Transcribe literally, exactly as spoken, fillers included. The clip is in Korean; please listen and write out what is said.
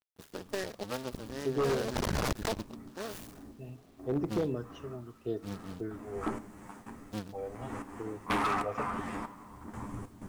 네, 어벤져스지. 이게 네, 엔드게임 마치고 이렇게 음, 음. 들고 음. 어, 그 여섯 개